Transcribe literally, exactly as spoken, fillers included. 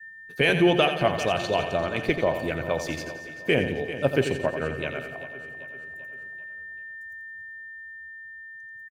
FanDuel.com slash locked on and kick off the N F L season. FanDuel, official partner of the N F L.